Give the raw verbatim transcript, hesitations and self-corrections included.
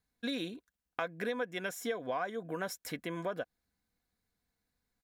ली अग्रिमदिनस्य वायुगुणस्थितिं वद।